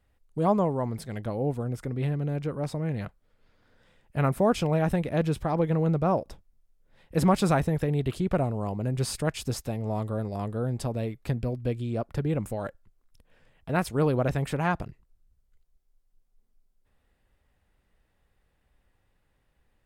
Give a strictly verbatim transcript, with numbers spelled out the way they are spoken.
We all know Roman's going to go over, and it's going to be him and Edge at WrestleMania. And unfortunately, I think Edge is probably going to win the belt. As much as I think they need to keep it on Roman and just stretch this thing longer and longer until they can build Big E up to beat him for it. And that's really what I think should happen.